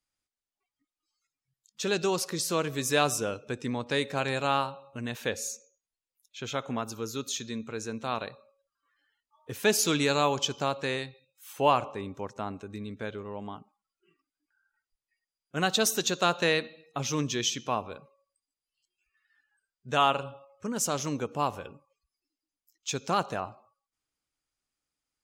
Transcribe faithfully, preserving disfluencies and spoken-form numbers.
Cele două scrisori vizează pe Timotei, care era în Efes. Și așa cum ați văzut și din prezentare, Efesul era o cetate foarte importantă din Imperiul Roman. În această cetate ajunge și Pavel. Dar până să ajungă Pavel, cetatea